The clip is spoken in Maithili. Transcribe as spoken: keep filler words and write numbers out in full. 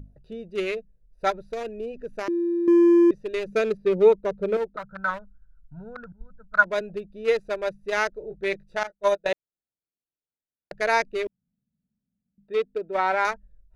छी जे सबसँ नीक विश्लेषण सेहो कखनो कखनो मूलभूत प्रबंधकीय समस्याक उपेक्षा कऽ दैत, जकरा के नेतृत्व द्वारा